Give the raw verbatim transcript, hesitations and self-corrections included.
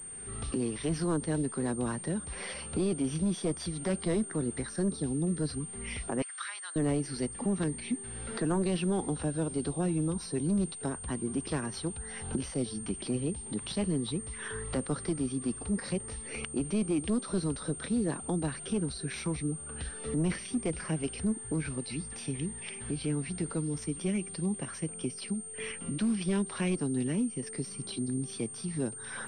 les réseaux internes de collaborateurs et des initiatives d'accueil pour les personnes qui en ont besoin. Avec Pride on the Lies, vous êtes convaincus que l'engagement en faveur des droits humains ne se limite pas à des déclarations. Il s'agit d'éclairer, de challenger, d'apporter des idées concrètes et d'aider d'autres entreprises à embarquer dans ce changement. Merci d'être avec nous aujourd'hui, Thierry, et j'ai envie de commencer directement par cette question. D'où vient Pride on the Lies ? Est-ce que c'est une initiative